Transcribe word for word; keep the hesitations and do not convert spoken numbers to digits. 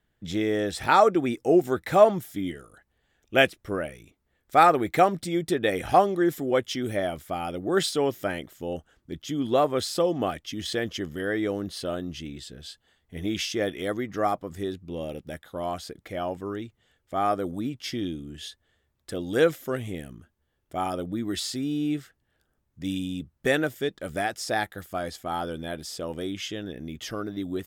Just how do we overcome fear? Let's pray. Father, we come to you today hungry for what you have, Father. We're so thankful that you love us so much. You sent your very own Son, Jesus, and he shed every drop of his blood at that cross at Calvary. Father, we choose to live for him. Father, we receive the benefit of that sacrifice, Father, and that is salvation and eternity with